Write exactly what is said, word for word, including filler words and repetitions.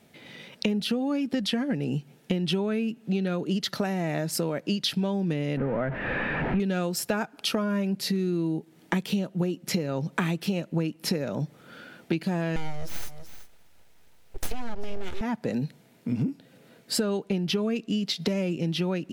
enjoy the journey. Enjoy, you know, each class or each moment, or, you know, stop trying to, I can't wait till, I can't wait till, because it may not happen. Mm-hmm. So enjoy each day, enjoy